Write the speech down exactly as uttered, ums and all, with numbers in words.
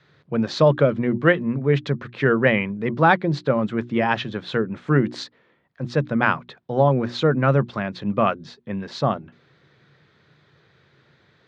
When the Sulka of New Britain wished to procure rain, they blackened stones with the ashes of certain fruits and set them out, along with certain other plants and buds, in the sun.